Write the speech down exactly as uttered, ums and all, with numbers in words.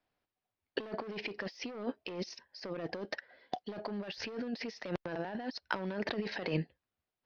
La codificació és, sobretot, la conversió d'un sistema de dades a un altre diferent.